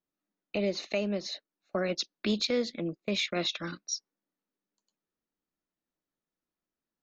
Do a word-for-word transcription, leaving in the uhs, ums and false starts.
It is famous for its beaches and fish restaurants.